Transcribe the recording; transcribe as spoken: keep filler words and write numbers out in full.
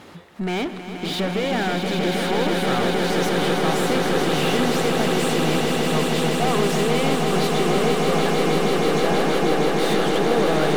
Mais j'avais un petit défaut, enfin, c'est ce que je pensais, que je ne sais pas dessiner. Donc je n'ai pas osé postuler pour l'Académie des Beaux-Arts, ou surtout euh,